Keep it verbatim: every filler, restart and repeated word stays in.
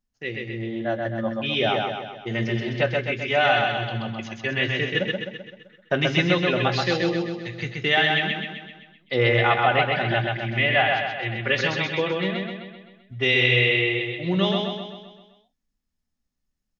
eh, la tecnología y la inteligencia artificial, la automatización, etcétera, están diciendo que lo más seguro es que este año eh, aparezcan las primeras empresas unicornio de uno